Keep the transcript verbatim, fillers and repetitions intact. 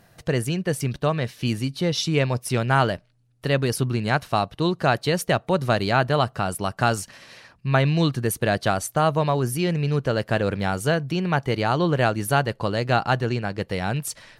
prezintă simptome fizice și emoționale. Trebuie subliniat faptul că acestea pot varia de la caz la caz. Mai mult despre aceasta vom auzi în minutele care urmează din materialul realizat de colega Adelina Gătăianț